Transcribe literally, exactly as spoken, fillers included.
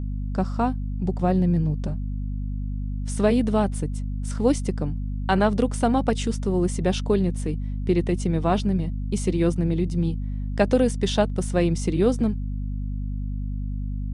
Каха, буквально минута. В свои двадцать, с хвостиком, она вдруг сама почувствовала себя школьницей перед этими важными и серьезными людьми, которые спешат по своим серьезным